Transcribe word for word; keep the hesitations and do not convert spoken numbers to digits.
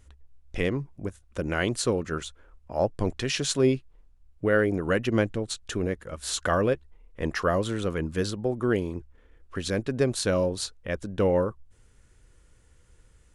Pym, with the nine soldiers, all punctiliously wearing the regimental tunic of scarlet and trousers of invisible green, presented themselves at the door